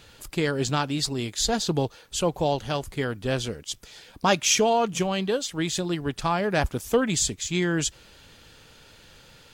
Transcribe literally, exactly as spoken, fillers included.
Care is not easily accessible, so-called healthcare deserts. Mike Shaw joined us, recently retired after thirty-six years.